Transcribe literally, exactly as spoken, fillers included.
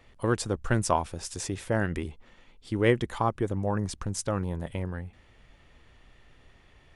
over to the Prince office to see Ferrenby. He waved a copy of the morning's Princetonian at Amory.